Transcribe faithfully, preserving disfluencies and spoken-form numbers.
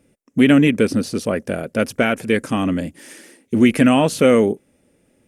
We don't need businesses like that. That's bad for the economy. We can also